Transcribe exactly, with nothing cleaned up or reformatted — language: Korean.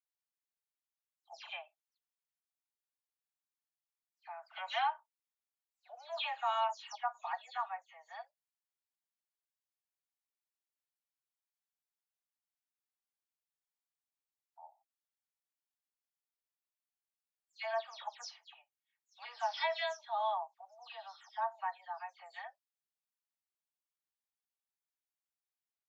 오케이. 자, 그러면 몸무게가 가장 많이 나갈 때는 어. 내가 좀 덧붙일게. 우리가 살면서 몸무게가 가장 많이 나갈 때는